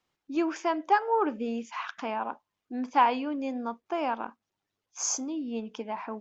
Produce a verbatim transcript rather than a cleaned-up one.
Yiwet am ta ur d iyi-teḥqir, mm teɛyunin n ṭṭir, tessen-iyi nekk d aḥewwes.